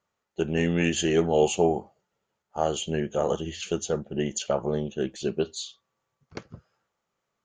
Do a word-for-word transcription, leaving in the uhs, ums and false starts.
The new museum also has new galleries for temporary traveling exhibits.